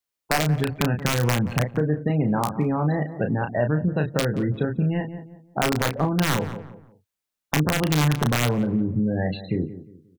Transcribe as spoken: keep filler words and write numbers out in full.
thought I was just going to try to run tech for this thing and not be on it, but now, ever since I started researching it, I was like, oh no, I'm probably going to have to buy one of these in the next two.